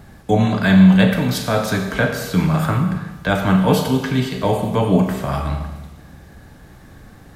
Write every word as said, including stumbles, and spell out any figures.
Um einem Rettungsfahrzeug Platz zu machen, darf man ausdrücklich auch über Rot fahren.